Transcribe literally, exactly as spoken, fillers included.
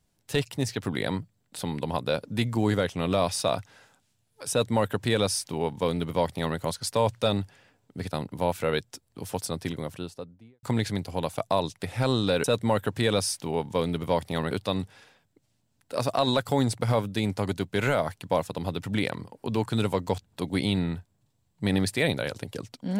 tekniska problem som de hade, det går ju verkligen att lösa. Så att Mark Karpelas då var under bevakning av amerikanska staten, vilket han var för övrigt, och fått sina tillgångar frysta. Det kommer liksom inte hålla för alltid heller. Så att Mark Karpelas då var under bevakning av utan alltså alla coins behövde inte ha gått upp i rök bara för att de hade problem. Och då kunde det vara gott att gå in med en investering där helt enkelt. Mm.